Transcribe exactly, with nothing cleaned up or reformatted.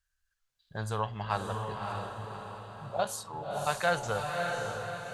انزل روح محلك كده. بس وهكذا.